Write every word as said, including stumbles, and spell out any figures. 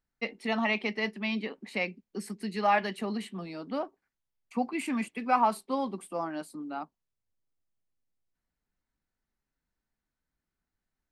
E, tren hareket etmeyince şey ısıtıcılar da çalışmıyordu. Çok üşümüştük ve hasta olduk sonrasında.